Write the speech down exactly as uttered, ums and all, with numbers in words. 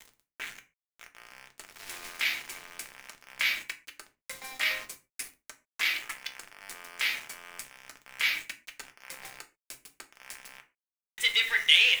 It's a different day.